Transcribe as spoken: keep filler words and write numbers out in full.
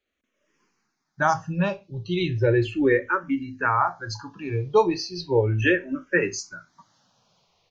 Daphne utilizza le sue abilità per scoprire dove si svolge una festa.